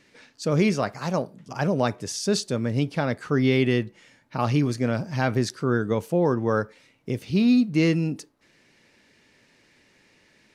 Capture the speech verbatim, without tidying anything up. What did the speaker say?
So he's like, I don't, I don't like this system. And he kind of created how he was going to have his career go forward, where if he didn't